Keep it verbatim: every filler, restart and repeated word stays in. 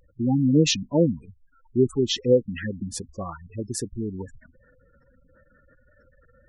The ammunition only, with which Ayrton had been supplied, had disappeared with him.